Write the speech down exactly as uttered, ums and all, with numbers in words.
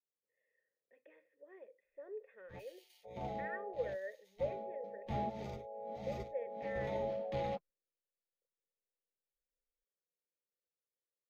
But guess what? Sometimes our vision for something isn't as